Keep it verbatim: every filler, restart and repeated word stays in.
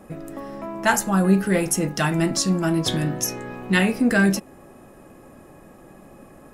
That's why we created Dimension Management. Now you can go to